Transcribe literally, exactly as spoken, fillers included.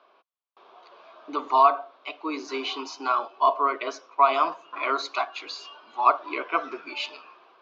The Vought acquisitions now operate as Triumph Aerostructures' Vought Aircraft division.